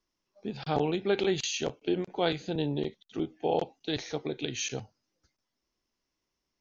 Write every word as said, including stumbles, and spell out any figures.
Bydd hawl i bleidleisio bum gwaith yn unig drwy bob dull o bleidleisio.